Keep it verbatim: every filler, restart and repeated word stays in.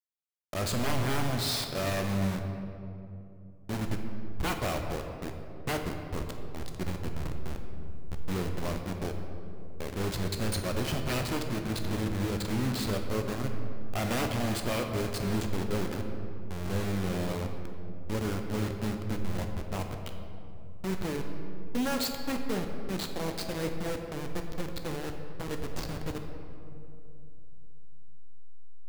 Uh, so my hands, um, profile put, there's an extensive audition process with this U S B's uh, program. I now start with some musical ability. And then, uh, what are, what are things people want to topics? Okay. The most frequent response that I get from victims are a little bit sensitive.